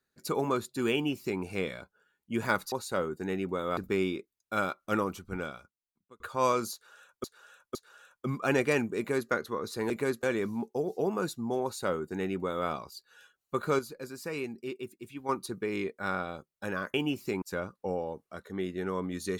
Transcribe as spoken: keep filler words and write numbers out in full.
to almost do anything here, you have to more so than anywhere else to be uh, an entrepreneur. Because, and again, it goes back to what I was saying, it goes earlier, almost more so than anywhere else. Because, as I say, if if you want to be uh, an anything or a comedian or a musician